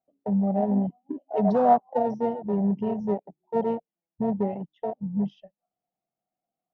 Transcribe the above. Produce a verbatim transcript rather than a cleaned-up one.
umurame. Ibyo wakoze bimbwize ukuri ntugire icyo umpisha.